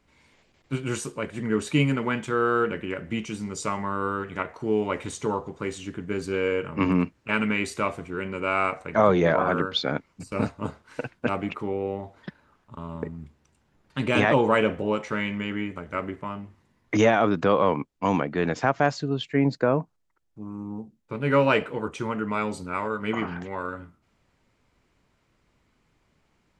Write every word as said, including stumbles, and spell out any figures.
There's like you can go skiing in the winter, like you got beaches in the summer, you got cool like historical places you could visit, um, Hmm. anime stuff if you're into that, like Oh yeah, lore. one hundred percent. So that'd be cool. Um, again, Yeah, oh, ride a bullet train maybe, like that'd be fun. yeah, of the do oh, oh my goodness. How fast do those trains go? Mm, don't they go like over two hundred miles an hour, maybe even Ah, more?